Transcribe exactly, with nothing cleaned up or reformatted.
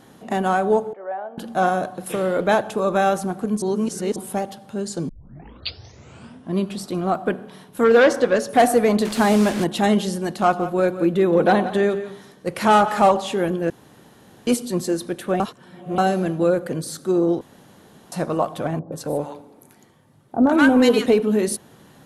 And I walked around uh, for about twelve hours and I couldn't see a fat person. An interesting lot. But for the rest of us, passive entertainment and the changes in the type of work we do or don't do, the car culture and the distances between home and work and school have a lot to answer for. Among many of the people who